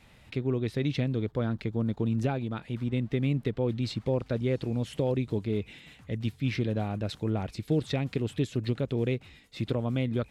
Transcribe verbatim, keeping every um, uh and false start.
Anche quello che stai dicendo, che poi anche con, con Inzaghi, ma evidentemente poi lì si porta dietro uno storico che è difficile da, da scollarsi. Forse anche lo stesso giocatore si trova meglio a